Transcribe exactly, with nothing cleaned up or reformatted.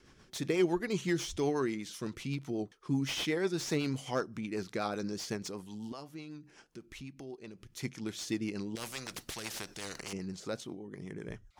Today, we're going to hear stories from people who share the same heartbeat as God in the sense of loving the people in a particular city and loving the place that they're in. And so that's what we're going to hear today.